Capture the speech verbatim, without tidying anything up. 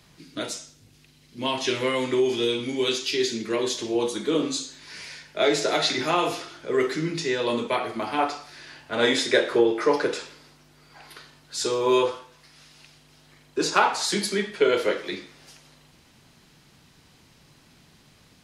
That's marching around over the moors chasing grouse towards the guns. I used to actually have a raccoon tail on the back of my hat, and I used to get called Crockett. So this hat suits me perfectly.